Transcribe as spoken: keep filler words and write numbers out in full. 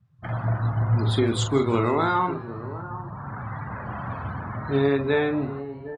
You see it squiggling around, and then